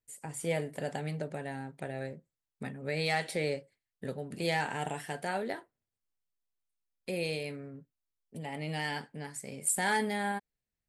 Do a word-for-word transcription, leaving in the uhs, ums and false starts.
hacía el tratamiento para, para, ve- bueno, V I H lo cumplía a rajatabla. Em, la nena nace sana,